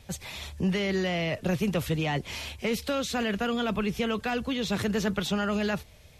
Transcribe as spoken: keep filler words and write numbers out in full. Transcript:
del eh, recinto ferial. Estos alertaron a la policía local, cuyos agentes se personaron en la